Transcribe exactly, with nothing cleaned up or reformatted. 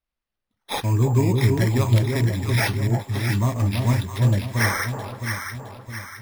Son logo est d'ailleurs monté d'un code de mots formant un point de connexion.